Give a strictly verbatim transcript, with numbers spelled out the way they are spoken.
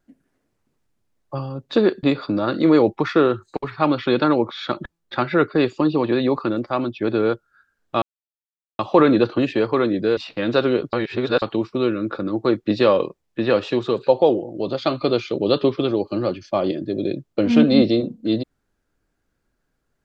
呃，这个里很难，因为我不是不是他们的世界，但是我尝尝试可以分析，我觉得有可能他们觉得。啊，或者你的同学，或者你的以前在这个学校读书的人，可能会比较比较羞涩。包括我，我在上课的时候，我在读书的时候，我很少去发言，对不对？本身你已经已经